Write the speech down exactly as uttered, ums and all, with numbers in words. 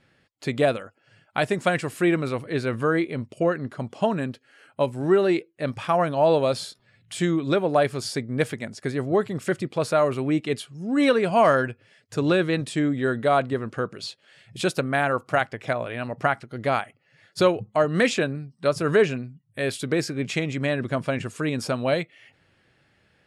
together. I think financial freedom is a, is a very important component of really empowering all of us to live a life of significance. Because if you're working fifty plus hours a week, it's really hard to live into your God-given purpose. It's just a matter of practicality, and I'm a practical guy. So our mission, that's our vision, is to basically change humanity to become financially free in some way.